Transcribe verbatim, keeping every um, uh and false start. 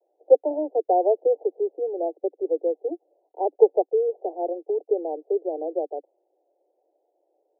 فقہ فتاوی سے خصوصی مناسبت کی وجہ سے آپ کو فقیہ سہارنپور کے نام سے جانا جاتا تھا۔